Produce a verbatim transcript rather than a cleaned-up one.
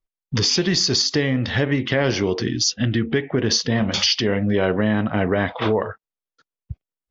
The city sustained heavy casualties and ubiquitous damage during the Iran-Iraq War.